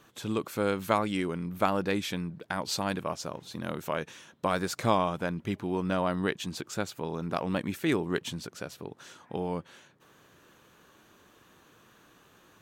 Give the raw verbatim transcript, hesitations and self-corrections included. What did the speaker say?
to look for value and validation outside of ourselves. You know, if I buy this car, then people will know I'm rich and successful, and that will make me feel rich and successful. Or